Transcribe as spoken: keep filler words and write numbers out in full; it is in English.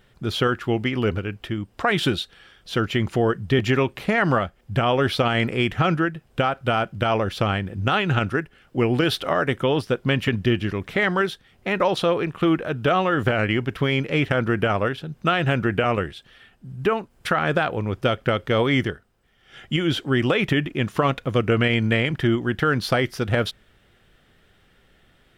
The search will be limited to prices. Searching for digital camera, dollar sign eight hundred, dot, dot, dollar sign nine hundred will list articles that mention digital cameras and also include a dollar value between eight hundred dollars and nine hundred dollars. Don't try that one with DuckDuckGo either. Use related in front of a domain name to return sites that have